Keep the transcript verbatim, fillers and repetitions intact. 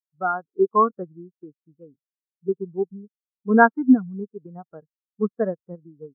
بعد ایک اور تجویز پیش کی گئی لیکن وہ بھی مناسب نہ ہونے کی بنا پر مسترد کر دی گئی۔